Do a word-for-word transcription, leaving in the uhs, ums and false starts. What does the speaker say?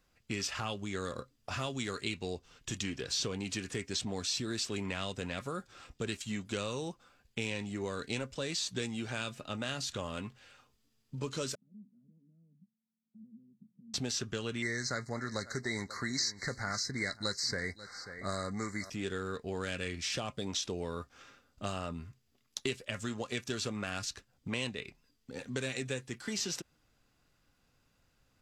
is how we are how we are able to do this. So I need you to take this more seriously now than ever. But if you go and you are in a place, then you have a mask on, because transmissibility is, I've wondered, like, could they increase capacity at, let's say, a movie theater or at a shopping store, um, if everyone, if there's a mask mandate? But that decreases the